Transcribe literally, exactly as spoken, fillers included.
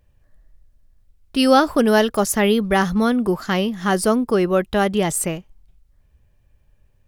তিৱা সোণোৱাল কছাৰী ব্ৰাহ্মণ গোসাঁই হাজং কৈৱৰ্ত আদি আছে